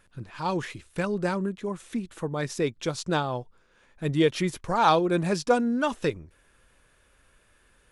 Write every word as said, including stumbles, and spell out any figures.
and how she fell down at your feet for my sake just now, and yet she's proud and has done nothing."